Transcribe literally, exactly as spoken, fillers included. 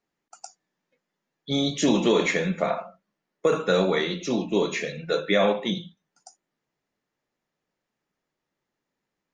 依著作权法，不得为著作权的标的。